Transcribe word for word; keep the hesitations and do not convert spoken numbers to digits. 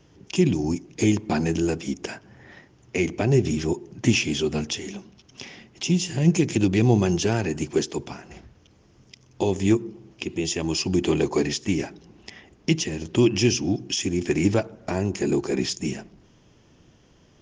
che Lui è il pane della vita, è il pane vivo disceso dal cielo. Ci dice anche che dobbiamo mangiare di questo pane. Ovvio che pensiamo subito all'Eucaristia, e certo Gesù si riferiva anche all'Eucaristia.